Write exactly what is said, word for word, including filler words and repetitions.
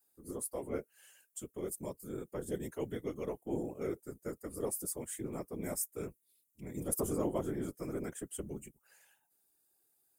wzrostowy, czy powiedzmy od października ubiegłego roku te, te, te wzrosty są silne, natomiast inwestorzy zauważyli, że ten rynek się przebudził.